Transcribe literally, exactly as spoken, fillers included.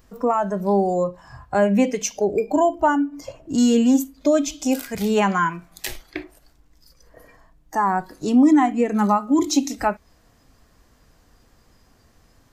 Выкладываю веточку укропа и листочки хрена. Так, и мы, наверное, в огурчике как